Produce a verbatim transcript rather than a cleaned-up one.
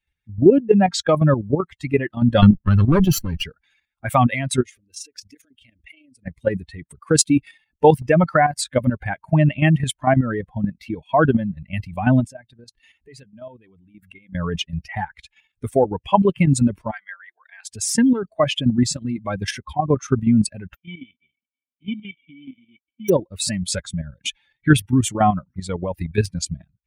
Would the next governor work to get it undone by the legislature? I found answers from the six different campaigns, and I played the tape for Christie. Both Democrats, Governor Pat Quinn and his primary opponent, Tio Hardiman, an anti-violence activist, they said no, they would leave gay marriage intact. The four Republicans in the primary were asked a similar question recently by the Chicago Tribune's editorial of same-sex marriage. Here's Bruce Rauner. He's a wealthy businessman.